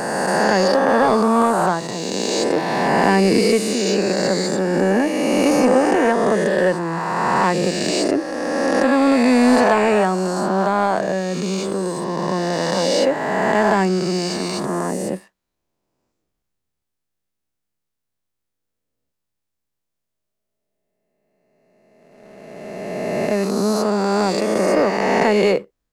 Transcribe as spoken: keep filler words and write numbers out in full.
stajyer alınmaz zaten. Yani ücretsiz bir şekilde çalıştığını böyle yapmadıklarını fark etmiştim. Tabii bunu büyüyünce daha iyi anladım. Daha e, bilinçli olursun onlara karşı. Ben de aynı bunu yaşamıştım maalesef. Evet, bunun sonuna artık yok. Yani